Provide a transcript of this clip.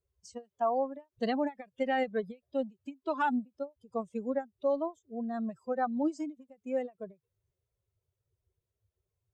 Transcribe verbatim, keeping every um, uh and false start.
de esta obra. Tenemos una cartera de proyectos en distintos ámbitos que configuran todos una mejora muy significativa de la conectividad.